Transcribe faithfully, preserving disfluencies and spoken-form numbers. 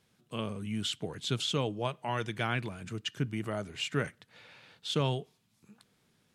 uh, youth sports? If so, what are the guidelines, which could be rather strict? So